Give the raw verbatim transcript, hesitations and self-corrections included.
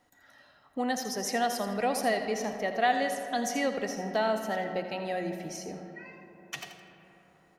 Una sucesión asombrosa de piezas teatrales han sido presentadas en el pequeño edificio.